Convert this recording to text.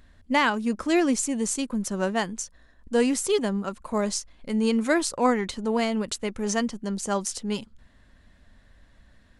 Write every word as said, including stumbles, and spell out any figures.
Now you clearly see the sequence of events, though you see them, of course, in the inverse order to the way in which they presented themselves to me.